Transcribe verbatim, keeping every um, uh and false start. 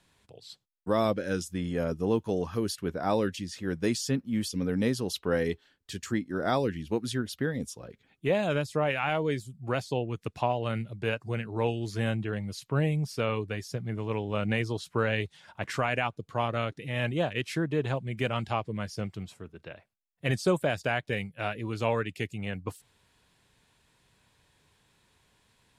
Rob, as the uh, the local host with allergies here, they sent you some of their nasal spray to treat your allergies. What was your experience like? Yeah, that's right. I always wrestle with the pollen a bit when it rolls in during the spring. So they sent me the little uh, nasal spray. I tried out the product, and yeah, it sure did help me get on top of my symptoms for the day. And it's so fast acting, uh, it was already kicking in before.